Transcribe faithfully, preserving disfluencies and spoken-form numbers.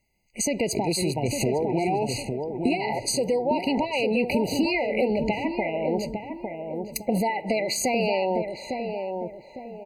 It's a good spot. This is before it went off? Yeah, so they're walking by and you can hear in the background that they're saying,